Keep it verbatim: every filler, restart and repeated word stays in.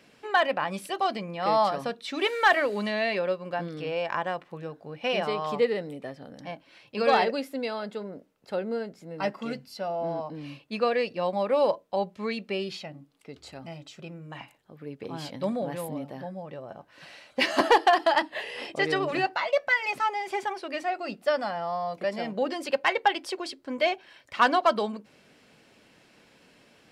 말을 많이 쓰거든요. 그렇죠. 그래서 줄임말을 오늘 여러분과 함께 음. 알아보려고 해요. 이제 기대됩니다, 저는. 네. 이거 알고 있으면 좀 젊어지는 아, 느낌. 그렇죠. 음, 음. 이거를 영어로 abbreviation. 그렇죠. 네, 줄임말. abbreviation. 아, 너무 맞습니다. 어려워요. 너무 어려워요. 좀 우리가 빨리빨리 사는 세상 속에 살고 있잖아요. 그러니까 뭐든지 빨리빨리 치고 싶은데 단어가 너무